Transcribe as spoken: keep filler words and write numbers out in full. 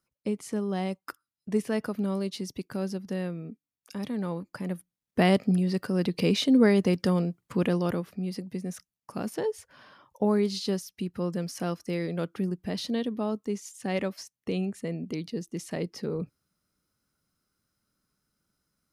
It's a lack. This lack of knowledge is because of the um, I don't know, kind of bad musical education where they don't put a lot of music business classes, or it's just people themselves, they're not really passionate about this side of things and they just decide to.